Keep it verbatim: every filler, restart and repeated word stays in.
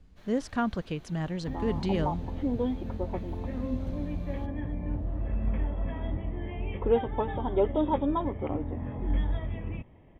This complicates matters a good deal. 그래서 벌써 한 열 돈 사돈 남았더라 이제.